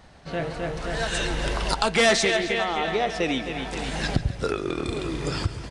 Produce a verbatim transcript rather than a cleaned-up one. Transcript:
आ गया शरीफ, आ गया शरीफ।